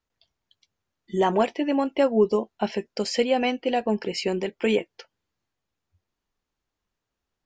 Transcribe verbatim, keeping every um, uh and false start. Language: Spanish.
La muerte de Monteagudo afectó seriamente la concreción del proyecto.